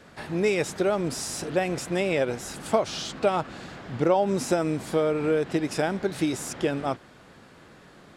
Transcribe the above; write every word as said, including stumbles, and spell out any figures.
Nedströms längst ner, första bromsen för till exempel fisken att